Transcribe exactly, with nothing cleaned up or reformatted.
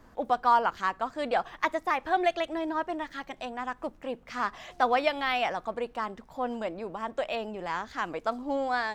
อุปกรณ์เหรอคะก็คือเดี๋ยวอาจจะจ่ายเพิ่มเล็กๆน้อยๆเป็นราคากันเองน่ารักกรุบกริบค่ะแต่ว่ายังไงอ่ะเราก็บริการทุกคนเหมือนอยู่บ้านตัวเองอยู่แล้วค่ะไม่ต้องห่วง